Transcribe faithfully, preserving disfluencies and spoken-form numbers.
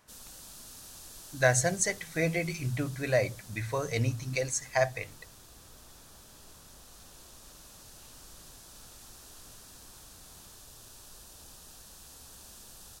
The sunset faded into twilight before anything else happened.